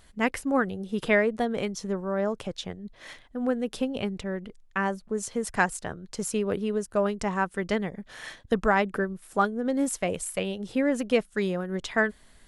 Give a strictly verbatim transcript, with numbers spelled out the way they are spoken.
Next morning he carried them into the royal kitchen, and when the king entered, as was his custom, to see what he was going to have for dinner, the bridegroom flung them in his face, saying, "Here is a gift for you in return."